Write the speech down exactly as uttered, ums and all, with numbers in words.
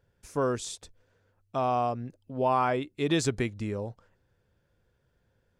First, um, why it is a big deal.